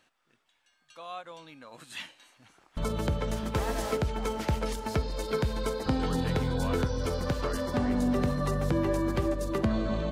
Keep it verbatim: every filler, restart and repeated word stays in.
God only knows.